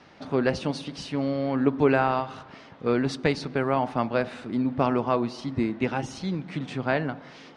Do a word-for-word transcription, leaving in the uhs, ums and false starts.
Entre la science-fiction, le polar, euh, le space opera, enfin bref, il nous parlera aussi des, des racines culturelles